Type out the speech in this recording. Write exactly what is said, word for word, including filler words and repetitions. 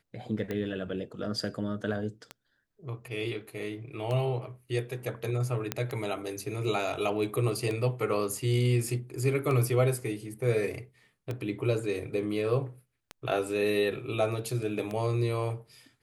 Es increíble la película, no sé cómo no te la has visto. Ok, ok. No, fíjate que apenas ahorita que me la mencionas la, la voy conociendo, pero sí, sí, sí reconocí varias que dijiste de, de películas de, de miedo. Las de Las noches del demonio.